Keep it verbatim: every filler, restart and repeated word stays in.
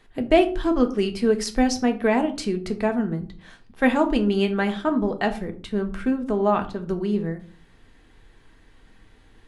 I beg publicly to express my gratitude to government for helping me in my humble effort to improve the lot of the weaver.